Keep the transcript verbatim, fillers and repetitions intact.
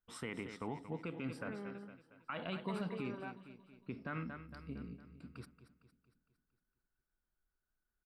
ser eso. ¿Vos, vos qué pensás? Hay, hay cosas que, que están, eh, que, que